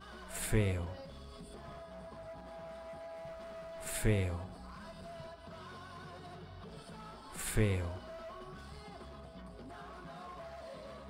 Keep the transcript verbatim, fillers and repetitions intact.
feo, feo, feo,